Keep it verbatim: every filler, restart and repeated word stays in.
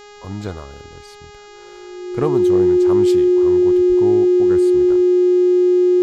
언제나 열려 있습니다. 그러면 저희는 잠시 광고 듣고 오겠습니다.